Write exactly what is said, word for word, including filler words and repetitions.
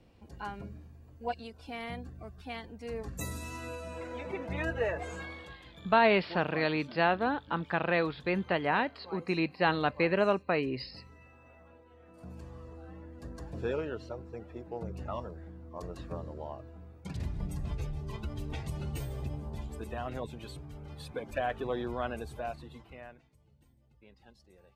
um, what you can or can't do. You can do this. Va ésser realitzada amb carreus ben tallats utilitzant la pedra del país. Failure is something people encounter on this run a lot. The downhills are just spectacular. You're running as fast as you can. The intensity of it.